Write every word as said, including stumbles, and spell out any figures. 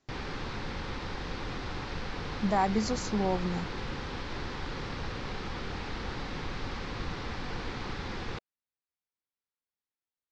да безусловно